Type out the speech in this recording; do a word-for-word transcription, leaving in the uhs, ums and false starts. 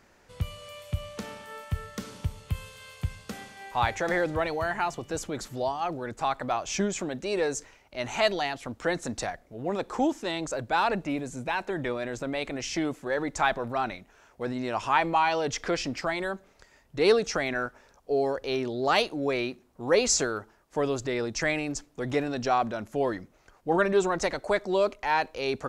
Hi, Trevor here with Running Warehouse with this week's vlog. We're going to talk about shoes from Adidas and headlamps from Princeton Tech. Well, one of the cool things about Adidas is that they're doing is they're making a shoe for every type of running. Whether you need a high mileage cushion trainer, daily trainer, or a lightweight racer for those daily trainings, they're getting the job done for you. What we're going to do is we're going to take a quick look at a